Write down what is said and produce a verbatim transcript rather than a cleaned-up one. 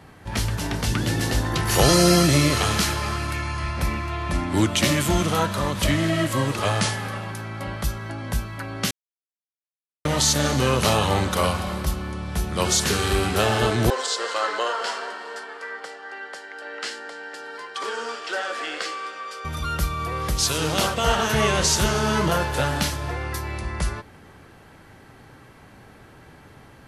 On ira où tu voudras, quand tu voudras. On s'aimera encore lorsque l'amour sera mort. Toute la vie sera pareille à ce matin.